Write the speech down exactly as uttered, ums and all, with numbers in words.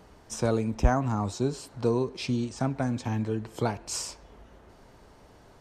Selling townhouses, though she sometimes handled flats.